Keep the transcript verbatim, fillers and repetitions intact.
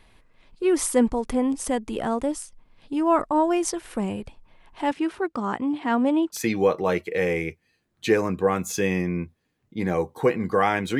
"You simpleton," said the eldest. "You are always afraid. Have you forgotten how many..." See what like a Jalen Brunson, you know, Quentin Grimes, or